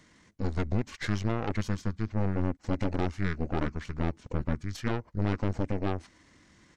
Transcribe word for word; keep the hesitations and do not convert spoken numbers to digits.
В дебют в ЧСМА acesta este titlul fotografie cu care a câștigat competiția, numai că un fotograf